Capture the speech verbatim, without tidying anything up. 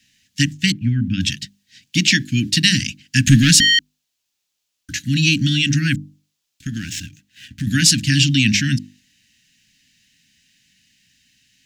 that fit your budget. Get your quote today at Progressive. twenty-eight million drivers. Progressive. Progressive Casualty Insurance.